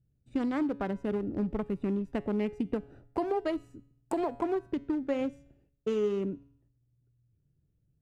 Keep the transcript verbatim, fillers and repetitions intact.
funcionando para ser un, un profesionista con éxito. ¿Cómo ves, cómo, cómo es que tú ves eh,